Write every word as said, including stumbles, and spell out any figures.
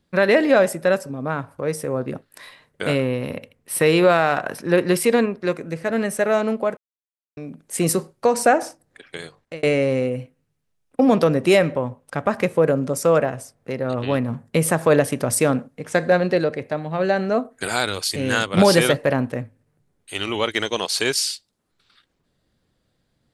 En realidad le iba a visitar a su mamá, fue y se volvió. Claro. Eh, se iba, lo, lo hicieron, lo que- dejaron encerrado en un cuarto sin sus cosas, Qué feo. eh, un montón de tiempo. Capaz que fueron dos horas, pero Ujú. bueno, esa fue la situación. Exactamente lo que estamos hablando, Claro, sin nada eh, para muy hacer, desesperante. en un lugar que no conoces.